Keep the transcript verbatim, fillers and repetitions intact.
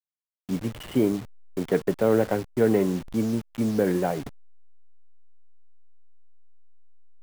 y Big Sean interpretaron la canción en "Jimmy Kimmel Live!